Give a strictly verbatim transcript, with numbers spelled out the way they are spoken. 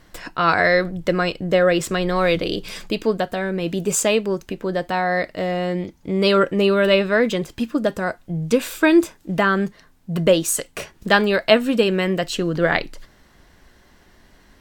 are the mi- the race minority, people that are maybe disabled, people that are um, neuro- neurodivergent, people that are different than the basic, than your everyday man that you would write.